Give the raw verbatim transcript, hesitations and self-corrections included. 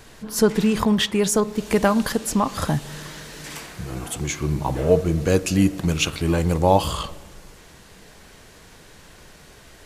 So rein kommst du dir solche Gedanken zu machen? Wenn man zum Beispiel am Abend im Bett liegt, man ist ein bisschen länger wach.